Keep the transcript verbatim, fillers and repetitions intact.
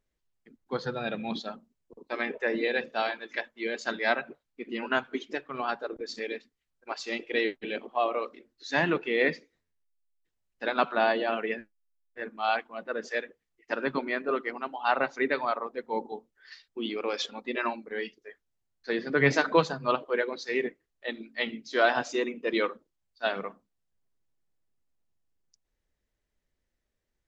Qué cosa tan hermosa. Justamente ayer estaba en el castillo de Salgar, que tiene unas vistas con los atardeceres demasiado increíbles. Ojo, bro, ¿tú sabes lo que es estar en la playa, a las orillas del mar, con un atardecer, y estarte comiendo lo que es una mojarra frita con arroz de coco? Uy, bro, eso no tiene nombre, ¿viste? O sea, yo siento que esas cosas no las podría conseguir en, en ciudades así del interior, ¿sabes, bro?